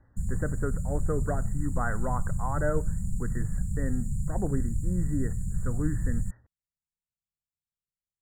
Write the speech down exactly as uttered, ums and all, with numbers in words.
This episode is also brought to you by Rock Auto, which has been probably the easiest solution